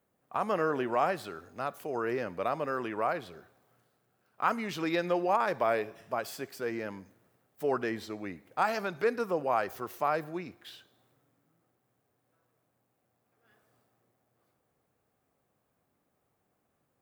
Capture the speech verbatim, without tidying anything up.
I'm an early riser, not four a.m., but I'm an early riser. I'm usually in the Y by, by six a.m. four days a week. I haven't been to the Y for five weeks.